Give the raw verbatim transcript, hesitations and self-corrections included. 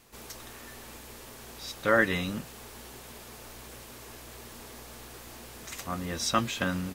starting on the assumption